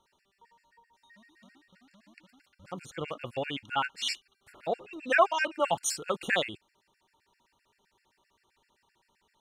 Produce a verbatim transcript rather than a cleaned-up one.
I'm just going to avoid that. Oh, no, I'm not. Okay.